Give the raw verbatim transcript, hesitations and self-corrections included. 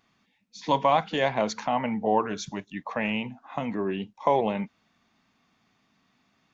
Slovakia has common borders with Ukraine, Hungary, Poland